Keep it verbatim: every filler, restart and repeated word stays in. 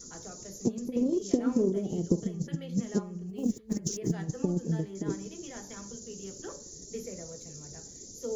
ఆ chapters names ఏంటి, ఎలా ఉంటాయి, లోపల ఇన్ఫర్మేషన్ ఎలా ఉంటుంది, మనకు క్లియర్గా అర్థమవుతుందా లేదా అనేది మీరు ఆ శాంపుల్ పీడిఎఫ్లో డిసైడ్ అవ్వచ్చు అనమాట. సో